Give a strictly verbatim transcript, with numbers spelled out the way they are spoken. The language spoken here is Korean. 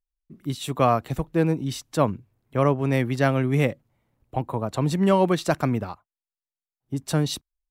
이슈가 계속되는 이 시점, 여러분의 위장을 위해 벙커가 점심 영업을 시작합니다. 이천십